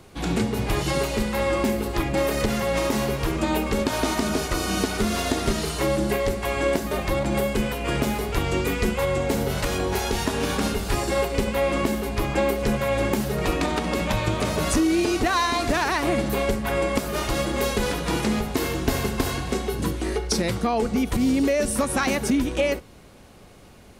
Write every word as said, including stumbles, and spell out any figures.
Check out the female society.